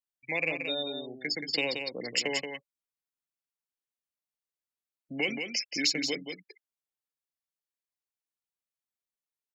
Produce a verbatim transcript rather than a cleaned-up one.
مرة ده وكسب بطولات ولا مش هو؟ بولت يوسين بولت